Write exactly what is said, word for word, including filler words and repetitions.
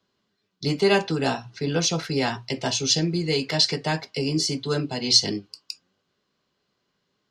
Literatura, filosofia eta zuzenbide ikasketak egin zituen Parisen.